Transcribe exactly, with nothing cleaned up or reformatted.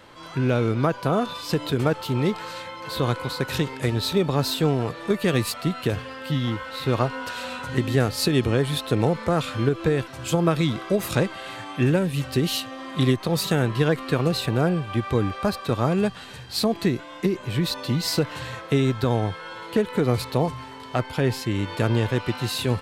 Le matin, cette matinée sera consacrée à une célébration eucharistique qui sera eh bien, célébrée justement par le père Jean-Marie Onfray, l'invité. Il est ancien directeur national du pôle pastoral, santé et justice. Et dans quelques instants, après ces dernières répétitions